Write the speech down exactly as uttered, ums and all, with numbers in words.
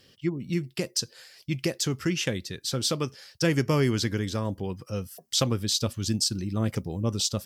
you you'd get to you'd get to appreciate it. So some of David Bowie was a good example of, of some of his stuff was instantly likable, and other stuff